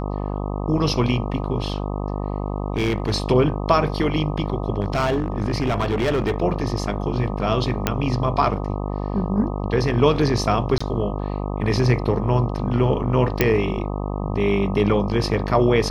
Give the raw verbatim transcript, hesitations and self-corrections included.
unos olímpicos, eh, pues todo el parque olímpico como tal, es decir, la mayoría de los deportes están concentrados en una misma parte. Uh-huh. Entonces en Londres estaban pues como en ese sector non- lo- norte de, de, de Londres, cerca a West